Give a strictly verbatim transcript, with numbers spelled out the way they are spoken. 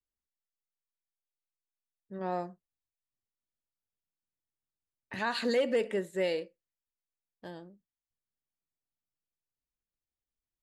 اه، هحلبك ازاي؟ اه.